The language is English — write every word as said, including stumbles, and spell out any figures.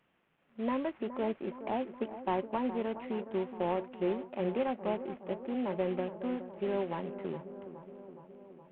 Number sequence is S six five one zero three two four K and date of birth is thirteenth November two zero one two.